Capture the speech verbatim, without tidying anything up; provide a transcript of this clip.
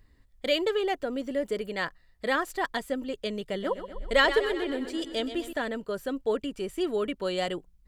రెండువేల తొమ్మిదిలో జరిగిన రాష్ట్ర అసెంబ్లీ ఎన్నికల్లో రాజమండ్రి నుంచి ఎంపీ స్థానం కోసం పోటీ చేసి ఓడిపోయారు.